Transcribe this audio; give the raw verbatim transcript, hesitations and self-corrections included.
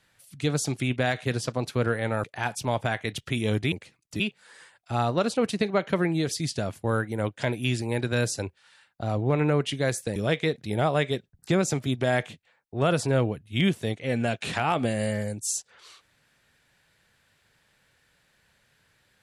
Give us some feedback. Hit us up on Twitter and our at small package pod. Uh, let us know what you think about covering U F C stuff. We're, you know, kind of easing into this, and uh, we want to know what you guys think. Do you like it? Do you not like it? Give us some feedback. Let us know what you think in the comments.